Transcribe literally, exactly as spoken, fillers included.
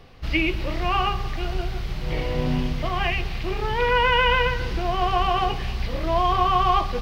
Die Franke, ein fremder Drache